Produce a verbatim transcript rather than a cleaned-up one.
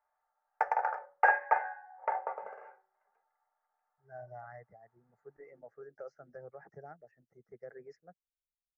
لا لا، عادي عادي. المفروض المفروض انت اصلا ده تروح تلعب عشان ت- تجري جسمك.